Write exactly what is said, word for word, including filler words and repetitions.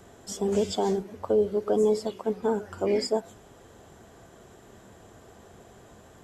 Musenge cyane kuko bivugwa neza ko nta kabuza